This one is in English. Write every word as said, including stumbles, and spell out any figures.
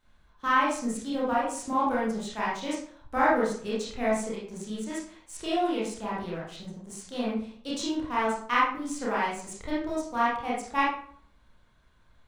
Hives, mosquito bites, small burns or scratches, barber's itch, parasitic diseases, scaly or scabby eruptions of the skin, itching, piles, acne, psoriasis, pimples, blackheads, crack,